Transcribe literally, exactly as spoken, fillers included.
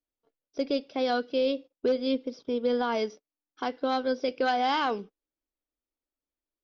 Singing karaoke with you makes me realize how cool of a singer I am.